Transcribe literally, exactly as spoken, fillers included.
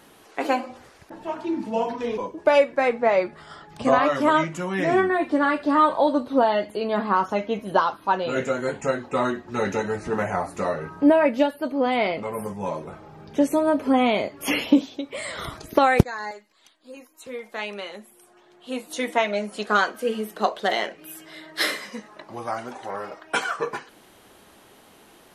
Okay. Fucking vlog me. Babe, babe, babe. Can no, I count? What are you doing? No, no, no. Can I count all the plants in your house? Like, it's that funny. No, don't go, don't, don't, no, don't go through my house, don't. No, just the plants. Not on the vlog. Just on the plants. Sorry, guys. He's too famous. He's too famous. You can't see his pot plants. Was I in the corner?